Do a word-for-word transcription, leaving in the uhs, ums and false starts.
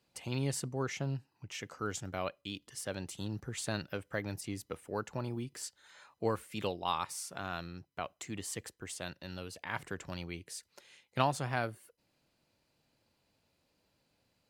spontaneous abortion, which occurs in about eight to seventeen percent of pregnancies before twenty weeks, or fetal loss, um, about two to six percent in those after twenty weeks. You can also have